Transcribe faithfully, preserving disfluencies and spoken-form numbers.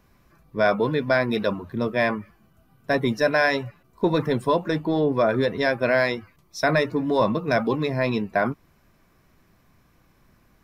và bốn mươi ba nghìn đồng một kg. Tại tỉnh Gia Lai, khu vực thành phố Pleiku và huyện Iagrai, sáng nay thu mua ở mức là bốn mươi hai nghìn tám trăm